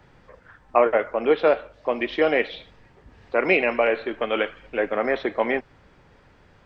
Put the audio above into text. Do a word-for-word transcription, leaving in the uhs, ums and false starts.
Ahora, cuando esas condiciones terminan, vale decir, cuando la, la economía se comienza